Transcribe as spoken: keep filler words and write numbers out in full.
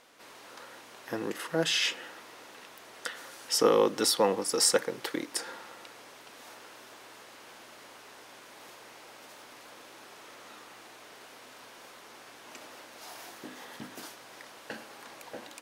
and refresh. So this one was the second tweet.